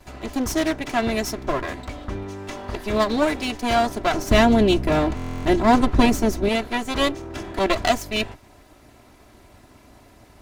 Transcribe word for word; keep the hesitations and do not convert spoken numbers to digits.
and consider becoming a supporter. If you want more details about San Juanico and all the places we have visited, go to S V